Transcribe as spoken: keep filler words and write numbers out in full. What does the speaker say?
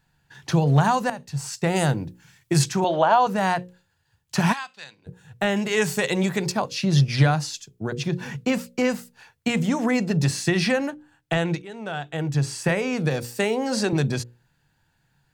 To allow that to stand is to allow that to happen. And if, and you can tell she's just ripped. She goes, if, if, if you read the decision and in the, and to say the things in the decision,